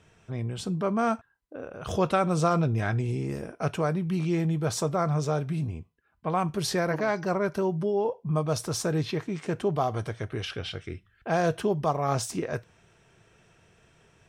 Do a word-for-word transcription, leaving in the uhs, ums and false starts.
نووسن بەمە خۆتان نەزانن یعنی ئەتوانی بیگەێنی بە سەدان هەزار بینین بەڵام پرسیارەکە گەڕێتەوە بۆ مەبەستە سەرەکیەکەی کە تۆ بابەتەکە پێشکەشەکەی ئایا تۆ بەڕاستی